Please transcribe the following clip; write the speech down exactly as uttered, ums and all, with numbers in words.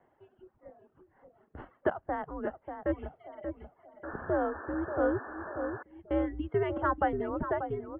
Stop that. Oh, that's so, really close. And these are going to count by milliseconds.